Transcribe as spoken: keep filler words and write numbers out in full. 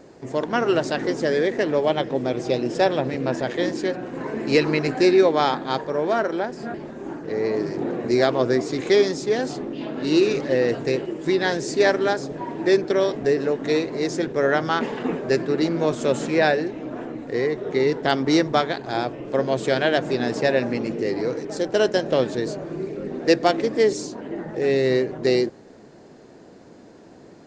Informar a las agencias de viajes, lo van a comercializar las mismas agencias y el Ministerio va a aprobarlas, eh, digamos, de exigencias y este, financiarlas dentro de lo que es el programa de turismo social eh, que también va a promocionar, a financiar el Ministerio. Se trata entonces de paquetes eh, de